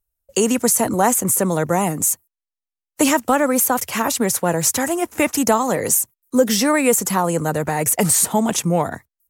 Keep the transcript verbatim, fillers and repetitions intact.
eighty percent less than similar brands. They have buttery soft cashmere sweaters starting at fifty dollars, luxurious Italian leather bags, and so much more.